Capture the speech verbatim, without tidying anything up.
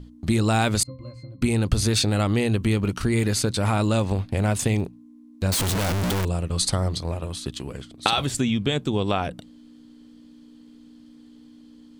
be alive. It's a blessing to be in the position that I'm in, to be able to create at such a high level. And I think that's what's gotten me through a lot of those times, a lot of those situations. So. Obviously, you've been through a lot.